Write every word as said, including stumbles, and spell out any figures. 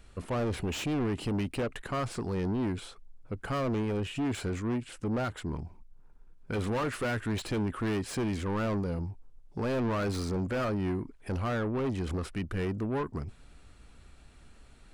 The finest machinery can be kept constantly in use. Economy in its use has reached the maximum. As large factories tend to create cities around them, land rises in value and higher wages must be paid the workmen.